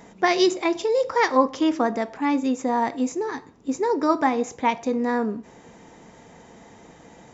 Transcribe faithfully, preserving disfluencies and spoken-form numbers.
but it's actually quite okay for the price it's uh it's not it's not gold but it's platinum